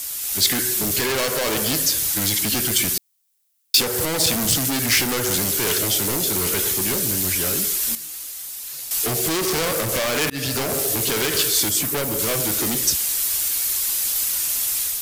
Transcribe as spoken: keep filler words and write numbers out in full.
Parce que, donc, quel est le rapport avec Git? Je vais vous expliquer tout de suite. Si on reprend, si vous vous souvenez du schéma que je vous ai montré il y a trente secondes, ça ne devrait pas être trop dur, mais moi j'y arrive. On peut faire un parallèle évident donc avec ce superbe graphe de commit.